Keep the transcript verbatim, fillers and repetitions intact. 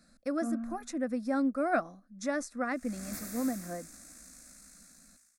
It was a portrait of a young girl, just ripening into womanhood.